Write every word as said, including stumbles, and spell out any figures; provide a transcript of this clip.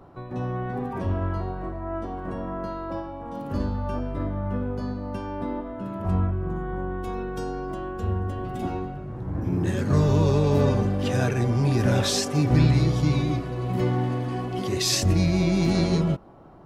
Νερό κι αρμύρα στην πληγή και στην